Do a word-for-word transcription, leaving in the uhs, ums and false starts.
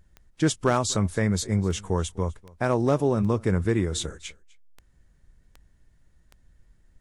Just browse some famous English course book, add a level and look in a video search.